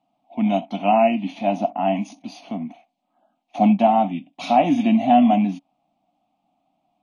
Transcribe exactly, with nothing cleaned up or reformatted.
hundertdrei, die Verse eins bis fünf. Von David: Preise den Herrn meine